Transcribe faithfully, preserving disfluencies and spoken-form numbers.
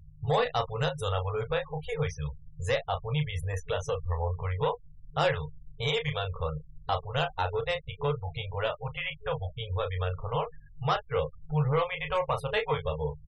মই আপোনাক জনাবলৈ পাই সুখী হৈছো যে আপুনি বিজনেছ ক্লাছত ভ্ৰমণ কৰিব আৰু এই বিমানখন আপোনাৰ আগতে টিকট বুকিং কৰা অতিৰিক্ত বুকিং হোৱা বিমানখনৰ মাত্ৰ পোন্ধৰ মিনিটৰ পাছতে গৈ পাব।